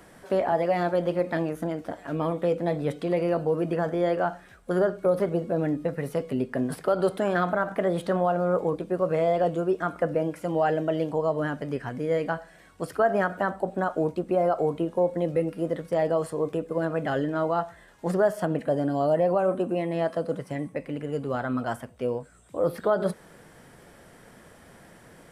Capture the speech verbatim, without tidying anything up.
पे आ जाएगा यहाँ पे देखिए ट्रांजेक्शन अमाउंट है इतना, जीएसटी लगेगा वो भी दिखा दिया जाएगा। उसके बाद प्रोसेस विद पेमेंट पे फिर से क्लिक करना। उसके बाद दोस्तों यहाँ पर आपके रजिस्टर मोबाइल नंबर ओटीपी को भेजा जाएगा, जो भी आपका बैंक से मोबाइल नंबर लिंक होगा वो यहाँ पे दिखा दिया जाएगा। उसके बाद यहाँ पे आपको अपना ओटीपी आएगा, ओटीपी को अपने बैंक की तरफ से आएगा, उस ओटीपी को यहाँ पे डाल देना होगा। उसके बाद सबमिट कर देना होगा। अगर एक बार ओटीपी नहीं आता तो रिसेंट पे क्लिक करके दोबारा मंगा सकते हो। और उसके बाद